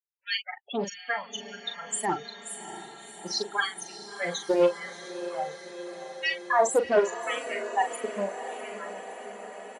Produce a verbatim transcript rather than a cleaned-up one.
That feels fresh to myself. And she glanced at the fresh way. I suppose fragrance that's the point.